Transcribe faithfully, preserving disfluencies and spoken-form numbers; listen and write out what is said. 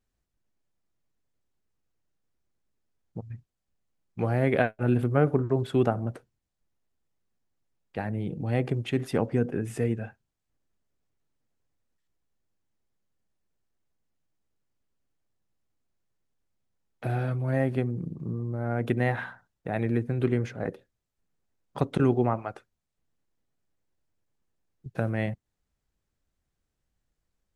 مهاجم، انا اللي في دماغي كلهم سود عامة. يعني مهاجم تشيلسي ابيض ازاي ده؟ آه مهاجم. آه، جناح، يعني الاتنين دول يمشوا عادي. خط الهجوم عامة. تمام.